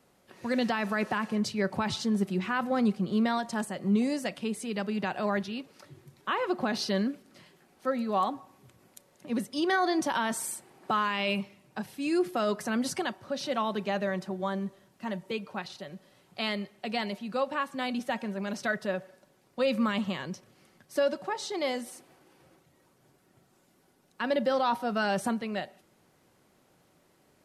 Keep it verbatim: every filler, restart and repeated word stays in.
We're going to dive right back into your questions. If you have one, you can email it to us at news at k c a w dot org. I have a question for you all. It was emailed into us by a few folks, and I'm just going to push it all together into one kind of big question. And again, if you go past ninety seconds, I'm going to start to wave my hand. So the question is, I'm going to build off of uh, something that